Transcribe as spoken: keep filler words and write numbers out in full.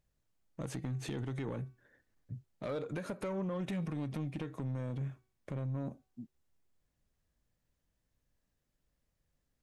Así que sí, yo creo que igual. A ver, déjate una última porque me tengo que ir a comer. Para no